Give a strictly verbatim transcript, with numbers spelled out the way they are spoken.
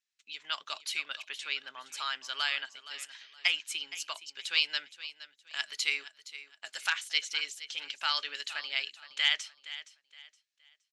you've not got too much between them on times alone. I think there's eighteen spots between them. Uh, the two, uh, the fastest is King Capaldi with a twenty-eight dead.